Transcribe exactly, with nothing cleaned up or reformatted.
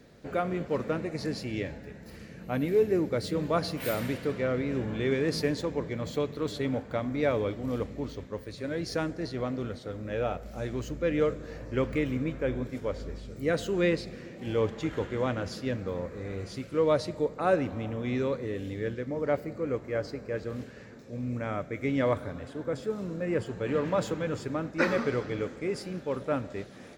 Un cambio importante que es el siguiente. A nivel de educación básica han visto que ha habido un leve descenso porque nosotros hemos cambiado algunos de los cursos profesionalizantes llevándolos a una edad algo superior, lo que limita algún tipo de acceso. Y a su vez, los chicos que van haciendo eh, ciclo básico ha disminuido el nivel demográfico, lo que hace que haya un, una pequeña baja en eso. Educación media superior más o menos se mantiene, pero que lo que es importante